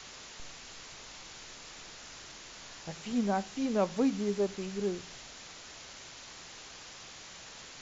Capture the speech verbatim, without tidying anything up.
афина афина выйди из этой игры